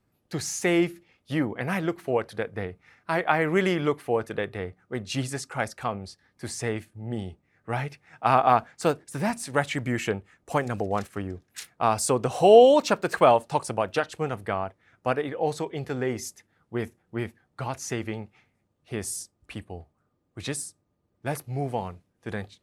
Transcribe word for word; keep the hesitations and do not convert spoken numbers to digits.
to save you. And I look forward to that day. I, I really look forward to that day when Jesus Christ comes to save me, right? Uh, uh, so, so that's retribution, point number one for you. Uh, so the whole chapter twelve talks about judgment of God, but it also interlaced with, with God saving His people, which is, let's move on to the